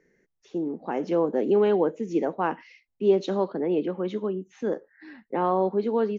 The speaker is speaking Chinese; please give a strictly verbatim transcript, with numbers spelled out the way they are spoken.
挺怀旧的，因为我自己的话，毕业之后可能也就回去过一次，然后回去过一